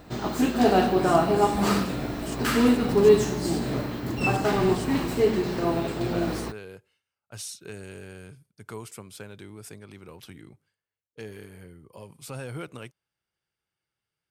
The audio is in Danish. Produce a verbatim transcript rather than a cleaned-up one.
아프리카에 갈 거다 해갖고 또 돈도 보내주고 갔다가 막 쉴 때도 있더라고. As, uh, The Ghost from Xanadu, I think I'll leave it all to you. Uh, og så havde jeg hørt den rigtig